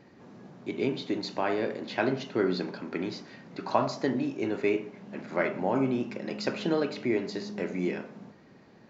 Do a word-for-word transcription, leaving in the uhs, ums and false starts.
IT aims to inspire and challenge tourism companies to constantly innovate and provide more unique and exceptional experiences every year